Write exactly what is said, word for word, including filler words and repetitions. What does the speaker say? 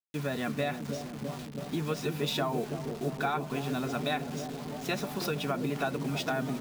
estiverem abertas e você fechar o, o carro com as janelas abertas, se essa função estiver habilitada como está habilitada,